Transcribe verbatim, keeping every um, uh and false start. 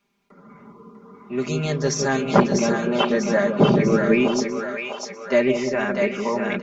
Looking at the sun in the Galilee desert, he would reach Tarifa before